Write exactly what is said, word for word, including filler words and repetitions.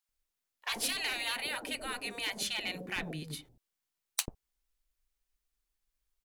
Achiel ewi ariyo kigogi mia achiel en prabich.